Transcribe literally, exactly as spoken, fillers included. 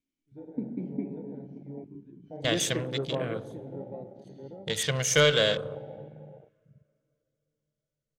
Ya Kaç şimdiki getiriyor bazı evet. şeylere bazı şeylere? Ya şimdi şöyle